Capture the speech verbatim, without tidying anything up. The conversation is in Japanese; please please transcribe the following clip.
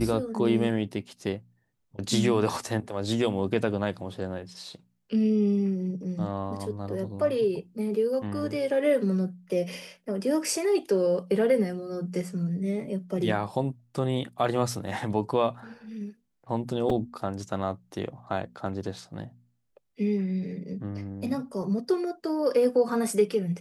学校夢見てきて、授業で補填って、まあ授業も受けたくないかもしれないですし。うん、うん。ちああ、ょっとやっなるほど、なぱるほど。りね、留学うん。で得られるものって、でも留学しないと得られないものですもんね、やっぱり。いや、本当にありますね。僕はうん、本当に多く感じたなっていう、はい、感じでしたね。うん、うん。ううんえ、なんん。か、もともと英語をお話しできるんです